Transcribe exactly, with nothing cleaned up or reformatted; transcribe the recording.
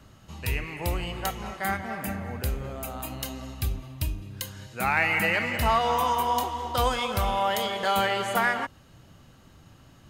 tìm vui khắp các nẻo đường. Dài đêm thâu tôi ngồi đời sáng.